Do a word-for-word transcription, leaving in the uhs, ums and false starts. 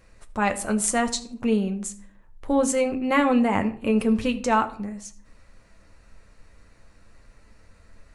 by its uncertain gleams, pausing now and then in complete darkness.